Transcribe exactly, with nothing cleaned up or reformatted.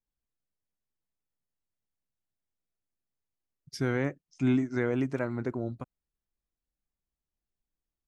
Se ve, li- se ve literalmente como un... pa-